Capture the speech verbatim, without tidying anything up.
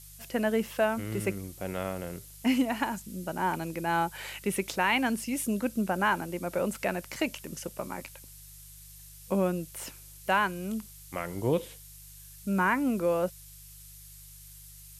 auf Teneriffa. Mm, diese Bananen. Ja, Bananen, genau. Diese kleinen, süßen, guten Bananen, die man bei uns gar nicht kriegt im Supermarkt. Und dann... Mangos? Mangos.